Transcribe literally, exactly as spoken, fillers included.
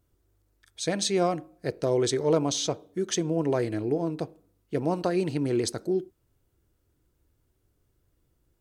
Sen sijaan, että olisi olemassa yksi muunlajinen luonto ja monta inhimillistä kulttuuria,